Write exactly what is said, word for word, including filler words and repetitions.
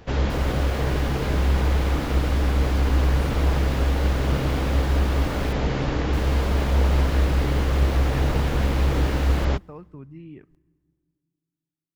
انت قلت ودي